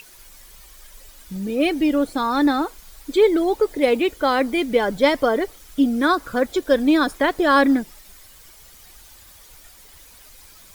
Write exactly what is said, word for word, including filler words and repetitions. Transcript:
में बिरोसान आं जे लोक क्रैडिट कार्ड दे ब्याजै पर इन्ना खर्च करने आस्तै त्यार न।